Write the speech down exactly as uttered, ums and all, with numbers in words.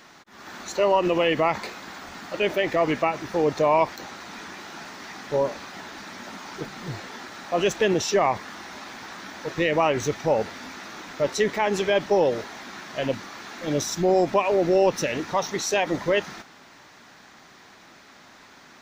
Still on the way back. I don't think I'll be back before dark, but I've just been in the shop up here while it was a pub. I had two cans of Red Bull and a, and a small bottle of water, and it cost me seven quid.